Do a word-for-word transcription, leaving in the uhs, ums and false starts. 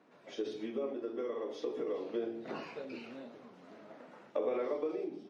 שסביבה מדבר הרב סופר הרבה, אבל הרבנים